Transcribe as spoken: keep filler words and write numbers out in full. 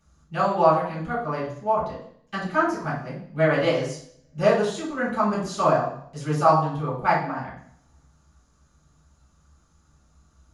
No water can percolate athwart it, and consequently, where it is, there the superincumbent soil is resolved into a quagmire.